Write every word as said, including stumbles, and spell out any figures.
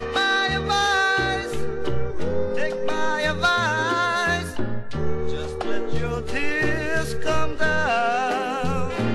My advice, take my advice, just let your tears come down.